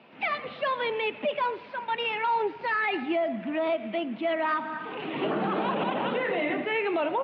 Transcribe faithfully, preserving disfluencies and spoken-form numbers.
Stop shoving me. Pick on somebody your own size, you great big giraffe. Jimmy, jeg tenker bare, hva